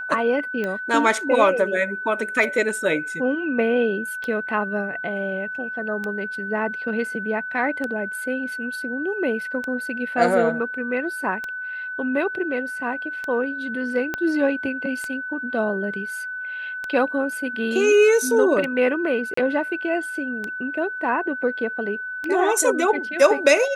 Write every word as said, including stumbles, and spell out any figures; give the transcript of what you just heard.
Aí, assim, ó, Não, um mas conta, mês, né? Me conta que tá interessante. um mês que eu tava é, com o canal monetizado, que eu recebi a carta do AdSense, no segundo mês que eu consegui fazer o Aham. meu primeiro saque. O meu primeiro saque foi de duzentos e oitenta e cinco dólares, que eu Que consegui no isso? primeiro mês. Eu já fiquei, assim, encantado, porque eu falei, caraca, eu Nossa, nunca deu, tinha deu feito. bem.